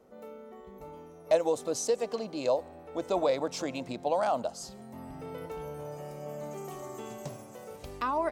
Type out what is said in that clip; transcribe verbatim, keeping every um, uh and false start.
And it will specifically deal with the way we're treating people around us. Our